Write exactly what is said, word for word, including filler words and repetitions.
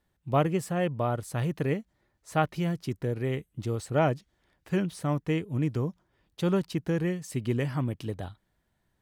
ᱵᱟᱨᱜᱮᱥᱟᱭ ᱵᱟᱨ ᱥᱟᱹᱦᱤᱛ ᱨᱮ ᱥᱟᱛᱷᱤᱭᱟ ᱪᱤᱛᱟᱹᱨ ᱨᱮ ᱡᱚᱥ ᱨᱟᱡᱽ ᱯᱷᱤᱞᱢᱥ ᱥᱟᱣᱛᱮ ᱩᱱᱤ ᱫᱚ ᱪᱚᱞᱚᱛ ᱪᱤᱛᱟᱹᱨ ᱨᱮ ᱥᱤᱜᱤᱞᱮ ᱦᱟᱢᱮᱴ ᱞᱮᱫᱟ ᱾